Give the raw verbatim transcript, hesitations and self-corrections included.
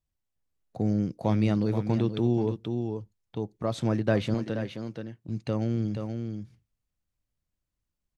com, com a minha noiva quando eu tô, tô, tô próximo ali da janta, né? Então, então